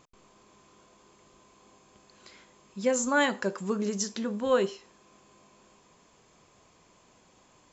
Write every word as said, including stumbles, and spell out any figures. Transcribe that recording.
я знаю как выглядит любовь